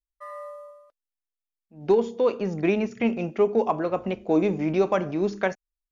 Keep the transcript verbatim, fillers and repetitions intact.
दोस्तों इस green screen intro को आप लोग अपने कोई भी वीडियो पर यूज कर